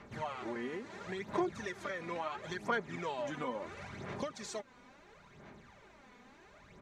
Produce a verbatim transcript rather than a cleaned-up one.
noirs. Oui. Mais contre les frères noirs, les frères du Nord. Du Nord. Quand ils sont